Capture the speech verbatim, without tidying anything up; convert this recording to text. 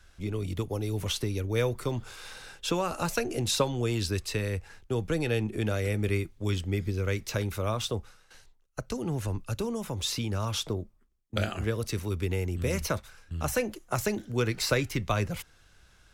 you know, you don't want to overstay your welcome. So I, I think in some ways that uh, no, bringing in Unai Emery was maybe the right time for Arsenal. I don't know if I'm I don't know if I'm seeing Arsenal better. relatively being any better. Mm. Mm. I think I think we're excited by their